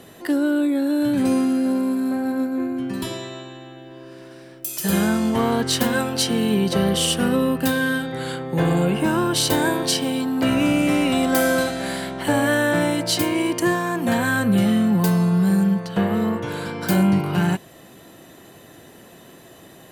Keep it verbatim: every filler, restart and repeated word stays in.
个人。当我唱起这首歌，我又想起你了。还记得那年我们都很快